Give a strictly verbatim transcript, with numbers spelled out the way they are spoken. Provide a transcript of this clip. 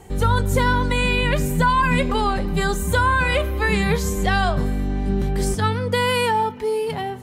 Don't tell me you're sorry, boy. Feel sorry for yourself.